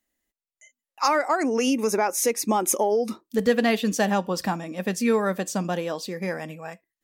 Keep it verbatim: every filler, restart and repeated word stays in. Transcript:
our our lead was about six months old. The divination said help was coming. If it's you or if it's somebody else, you're here anyway.